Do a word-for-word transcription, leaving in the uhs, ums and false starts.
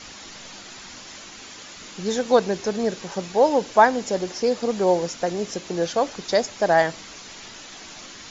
Ежегодный турнир по футболу памяти Алексея Хрулева, станица Кулешовка, часть вторая.